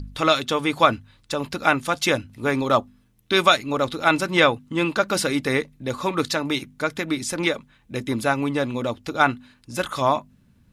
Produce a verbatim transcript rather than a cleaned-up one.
thuận lợi cho vi khuẩn trong thức ăn phát triển gây ngộ độc. Tuy vậy, ngộ độc thức ăn rất nhiều, nhưng các cơ sở y tế đều không được trang bị các thiết bị xét nghiệm để tìm ra nguyên nhân ngộ độc thức ăn rất khó.